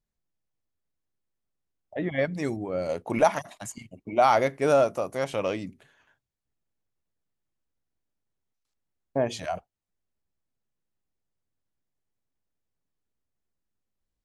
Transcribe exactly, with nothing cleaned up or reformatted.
ايوه يا ابني، وكلها حاجات حسينه، كلها حاجات كده تقطيع شرايين. ماشي يا عم.